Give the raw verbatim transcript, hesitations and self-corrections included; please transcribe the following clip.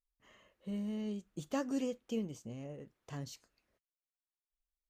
へえ、板グレって言うんですね。短縮。